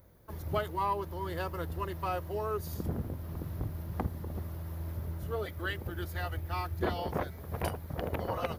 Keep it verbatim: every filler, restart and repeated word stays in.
Quite well with only having a twenty-five horse. It's really great for just having cocktails and going on a